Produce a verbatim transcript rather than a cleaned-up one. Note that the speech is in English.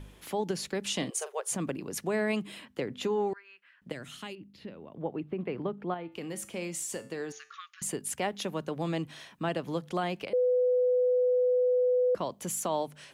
full descriptions of what somebody was wearing, their jewelry, their height, what we think they looked like. In this case, there's a composite sketch of what the woman might have looked like. Called to solve